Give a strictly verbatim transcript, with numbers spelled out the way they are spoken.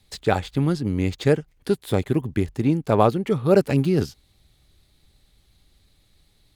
چاشنہِ منٛز میچھر تہٕ ژۄکرُک بہترین توازن چھ حیرت انگیز۔